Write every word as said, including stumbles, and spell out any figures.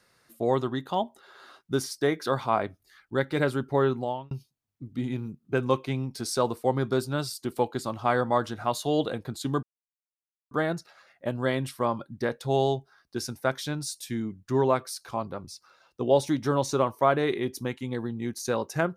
For the recall, the stakes are high. Reckitt has reported long been, been looking to sell the formula business to focus on higher margin household and consumer brands and range from Dettol disinfectants to Duralex condoms. The Wall Street Journal said on Friday it's making a renewed sale attempt